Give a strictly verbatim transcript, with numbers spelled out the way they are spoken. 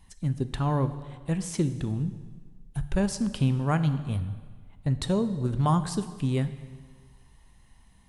In the tower of Ercildown, a person came running in and told with marks of fear,